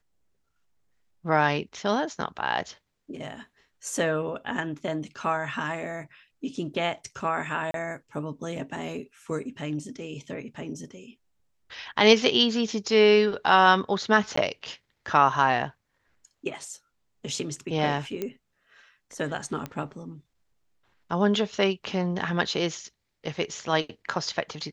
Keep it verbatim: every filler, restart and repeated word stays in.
Right. So that's not bad. Yeah. So, and then the car hire, you can get car hire probably about forty pounds a day, thirty pounds a day. And is it easy to do um, automatic car hire? Yes. There seems to be yeah. quite a few. So that's not a problem. I wonder if they can, how much it is, if it's like cost effective to